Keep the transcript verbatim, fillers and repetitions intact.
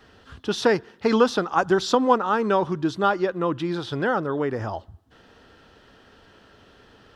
Just say, hey, listen, I, there's someone I know who does not yet know Jesus, and they're on their way to hell.